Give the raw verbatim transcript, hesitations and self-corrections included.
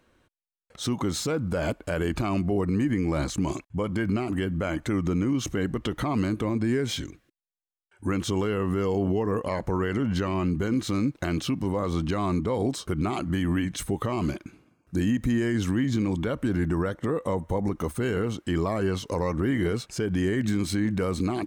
Suka said that at a town board meeting last month, but did not get back to the newspaper to comment on the issue. Rensselaerville water operator John Benson and Supervisor John Dulce could not be reached for comment. The E P A's Regional Deputy Director of Public Affairs, Elias Rodriguez, said the agency does not